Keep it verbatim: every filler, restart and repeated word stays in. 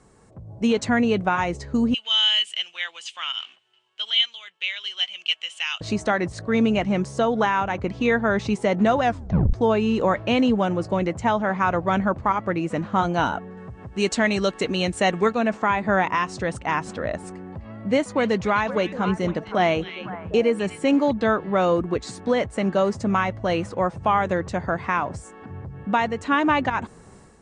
The attorney advised who he was and where was from. The landlord barely let him get this out. She started screaming at him so loud I could hear her. She said no employee or anyone was going to tell her how to run her properties and hung up. The attorney looked at me and said, we're going to fry her a asterisk asterisk. This where the driveway comes into play. It is a single dirt road which splits and goes to my place or farther to her house. By the time I got